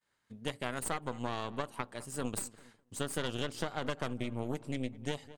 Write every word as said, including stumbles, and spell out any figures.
الضحك، يعني انا صعب ما بضحك اساسا، بس مسلسل اشغال شقه ده كان بيموتني من الضحك.